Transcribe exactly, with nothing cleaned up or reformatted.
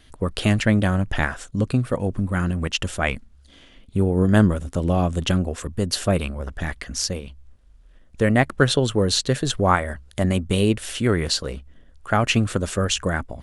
or cantering down a path, looking for open ground in which to fight. You will remember that the law of the jungle forbids fighting where the pack can see. Their neck bristles were as stiff as wire, and they bayed furiously, crouching for the first grapple.